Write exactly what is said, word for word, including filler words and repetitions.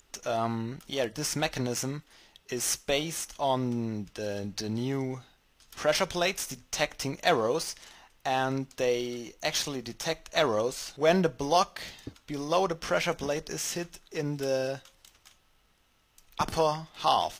um, yeah, this mechanism is based on the, the new pressure plates detecting arrows, and they actually detect arrows when the block below the pressure plate is hit in the upper half.